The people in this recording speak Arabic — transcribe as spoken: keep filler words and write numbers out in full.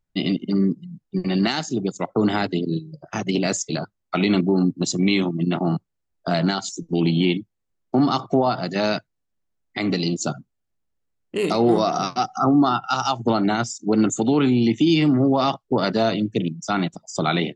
إن, إن, إن الناس اللي بيطرحون هذه هذه الأسئلة، خلينا نقول نسميهم إنهم آه ناس فضوليين، هم أقوى أداة عند الإنسان، أو هم أفضل الناس، وأن الفضول اللي فيهم هو أقوى أداة يمكن الإنسان يتحصل عليها.